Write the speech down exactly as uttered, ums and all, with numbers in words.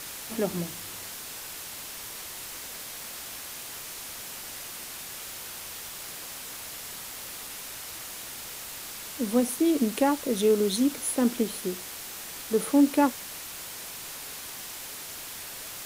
لهما. Voici une carte géologique simplifiée. Le fond de carte